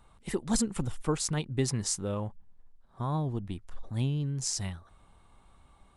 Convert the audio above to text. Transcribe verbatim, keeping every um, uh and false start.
If it wasn't for the first night business, though, all would be plain sailing.